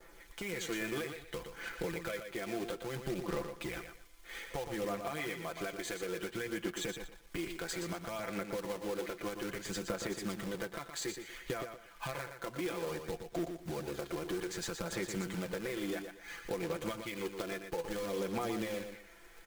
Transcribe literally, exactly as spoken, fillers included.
Kiesojen Letto oli kaikkea muuta kuin punkrockia. Pohjolan aiemmat läpisävelletyt levytykset, Pihkasilmä Kaarnakorva vuodelta tuhatyhdeksänsataaseitsemänkymmentäkaksi ja Harakka Bialoipokku vuodelta tuhatyhdeksänsataaseitsemänkymmentäneljä, olivat vakiinnuttaneet Pohjolalle maineen